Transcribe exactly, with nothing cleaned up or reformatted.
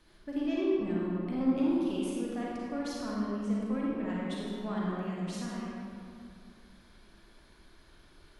But he didn't know, and in any case he would like to correspond on these important matters with one on the other side.